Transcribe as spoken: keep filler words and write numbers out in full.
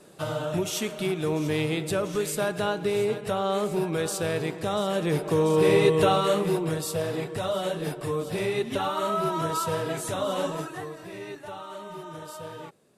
मुश्किलों में जब सदा देता हूँ मैं सरकार को, देता हूँ मैं सरकार को, देता हूँ मैं सरकार को।